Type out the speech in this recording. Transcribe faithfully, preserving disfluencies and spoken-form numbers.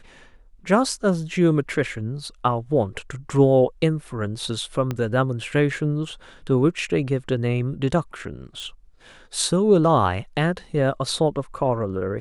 Just as geometricians are wont to draw inferences from their demonstrations, to which they give the name deductions, so will I add here a sort of corollary